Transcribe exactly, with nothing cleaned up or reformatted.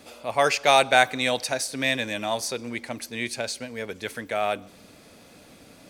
a harsh God back in the Old Testament, and then all of a sudden we come to the New Testament, we have a different God.